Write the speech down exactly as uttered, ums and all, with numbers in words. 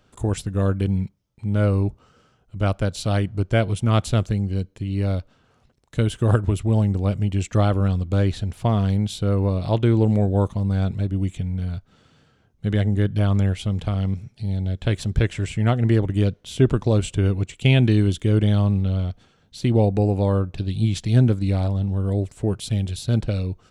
Of course, the Guard didn't know about that site, but that was not something that the uh, Coast Guard was willing to let me just drive around the base and find. So uh, I'll do a little more work on that. Maybe we can, uh, maybe I can get down there sometime and uh, take some pictures. So you're not going to be able to get super close to it. What you can do is go down uh, Seawall Boulevard to the east end of the island where old Fort San Jacinto